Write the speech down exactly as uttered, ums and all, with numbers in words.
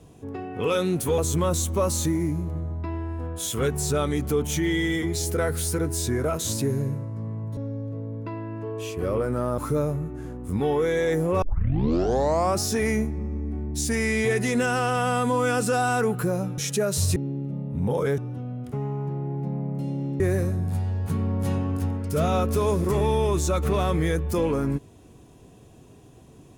Len tvoř ma spasí, svet sa mi točí, strach v srdci rastie. Šialenácha v mojej hlave, si, si jediná moja záruka šťastie. Moje je táto hrôza, klamie to len